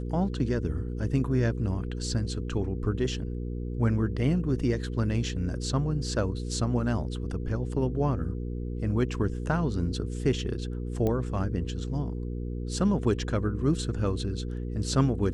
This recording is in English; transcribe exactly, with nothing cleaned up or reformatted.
Altogether, I think we have not a sense of total perdition. When we're damned with the explanation that someone soused someone else with a pailful of water, in which were thousands of fishes four or five inches long, some of which covered roofs of houses, and some of which